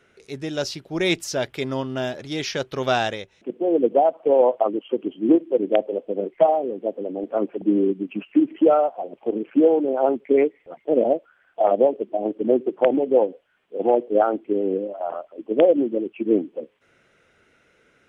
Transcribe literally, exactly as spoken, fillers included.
e della sicurezza che non riesce a trovare. Che poi è legato allo sottosviluppo, è legato alla povertà, è legato alla mancanza di, di giustizia, alla corruzione anche, però a volte fa anche molto comodo, a volte anche ai governi dell'Occidente.